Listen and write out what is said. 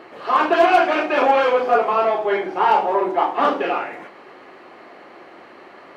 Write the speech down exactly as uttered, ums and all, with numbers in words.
खातरा करते हुए मुसलमानों को इंसाफ और उनका हक दिलाएंगे।